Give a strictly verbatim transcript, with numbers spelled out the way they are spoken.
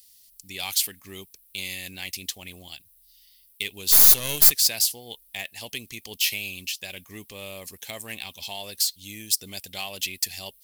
the Oxford Group in nineteen twenty-one. It was so successful at helping people change that a group of recovering alcoholics used the methodology to help